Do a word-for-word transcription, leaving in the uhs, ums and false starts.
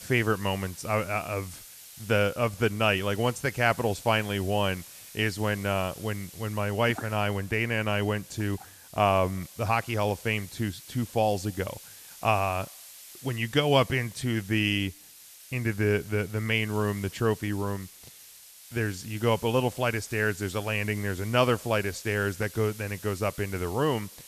favorite moments of, of the of the night. Like once the Capitals finally won, is when uh, when when my wife and I, when Dana and I went to um, the Hockey Hall of Fame two two falls ago. Uh, when you go up into the into the, the, the main room, the trophy room, there's you go up a little flight of stairs. There's a landing. There's another flight of stairs that go. Then it goes up into the room.